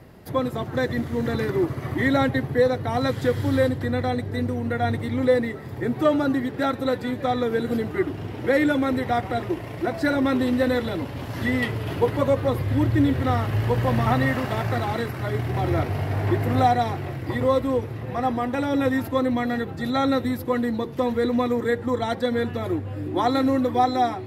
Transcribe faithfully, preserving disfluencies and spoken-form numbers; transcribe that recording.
Separate ఇంట్లో ఉండలేదు. ఇలాంటి పేద కాళ్ళకు చెప్పులు లేని, తినడానికి తిండి, ఉండడానికి ఇల్లు లేని ఎంతో మంది విద్యార్థుల జీవితాల్లో వెలుగు నింపాడు. వేల మంది డాక్టర్లు, లక్షల మంది ఇంజనీర్లను ఈ గొప్ప గొప్ప స్ఫూర్తి నింపిన గొప్ప మహనీయుడు డాక్టర్ ఆర్ఎస్ ప్రవీణ్ కుమార్ గారు. మిత్రులారా, ఈరోజు మన మండలంలో తీసుకొని, మన జిల్లాల్లో తీసుకోండి, మొత్తం వెలుమలు రెడ్లు రాజ్యం వెళ్తారు. వాళ్ళ నుండి వాళ్ళ